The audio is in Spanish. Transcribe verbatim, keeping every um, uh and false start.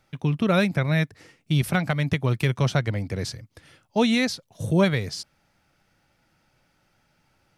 cultura de Internet y, francamente, cualquier cosa que me interese. Hoy es jueves.